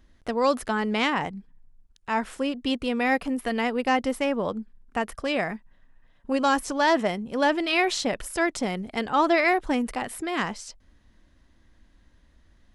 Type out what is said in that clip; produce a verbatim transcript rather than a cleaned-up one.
The world's gone mad. Our fleet beat the Americans the night we got disabled. That's clear. We lost eleven, eleven airships, certain, and all their airplanes got smashed.